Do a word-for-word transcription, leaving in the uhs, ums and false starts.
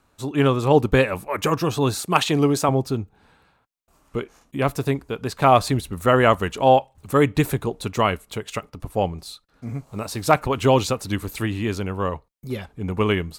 you know, there's a whole debate of, oh, George Russell is smashing Lewis Hamilton. But you have to think that this car seems to be very average or very difficult to drive to extract the performance. Mm-hmm. And that's exactly what George has had to do for three years in a row. Yeah. In the Williams.